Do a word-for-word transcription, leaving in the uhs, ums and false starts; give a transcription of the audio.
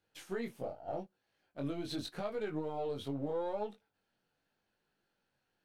free fall and lose its coveted role as the world